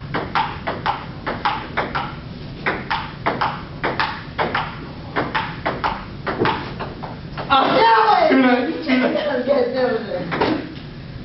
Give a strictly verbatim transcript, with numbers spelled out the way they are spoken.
Ah, yeah,